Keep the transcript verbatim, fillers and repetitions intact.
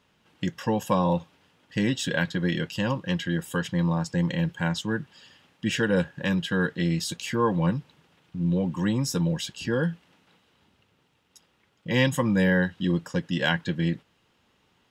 a profile page to activate your account. Enter your first name, last name, and password. Be sure to enter a secure one. The more greens, the more secure. And from there, you would click the activate